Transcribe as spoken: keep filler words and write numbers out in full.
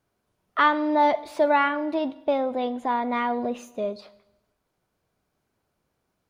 And the surrounding buildings are now listed.